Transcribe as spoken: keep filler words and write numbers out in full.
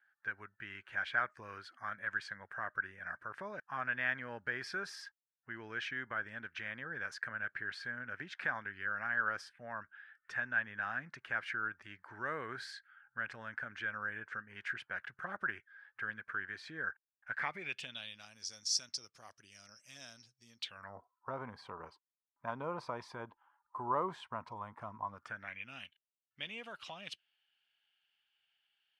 that would be cash outflows on every single property in our portfolio. On an annual basis, we will issue by the end of January, that's coming up here soon, of each calendar year, an I R S Form ten ninety-nine to capture the gross rental income generated from each respective property during the previous year. A copy of the ten ninety-nine is then sent to the property owner and the Internal Revenue Service. Now notice I said gross rental income on the ten ninety-nine. Many of our clients